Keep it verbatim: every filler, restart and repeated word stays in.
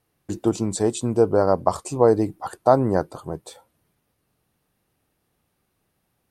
элдвэлэн цээжиндээ байгаа багтал баярыг багтаан нь ядах мэт.